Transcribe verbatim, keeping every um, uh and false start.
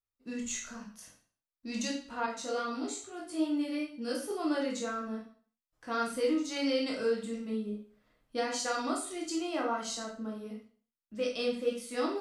üç kat. Vücut parçalanmış proteinleri nasıl onaracağını, kanser hücrelerini öldürmeyi, yaşlanma sürecini yavaşlatmayı ve enfeksiyon